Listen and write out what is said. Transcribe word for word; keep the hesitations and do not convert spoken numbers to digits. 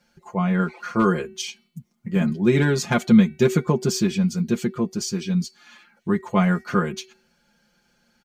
require courage. Again, leaders have to make difficult decisions, and difficult decisions require courage.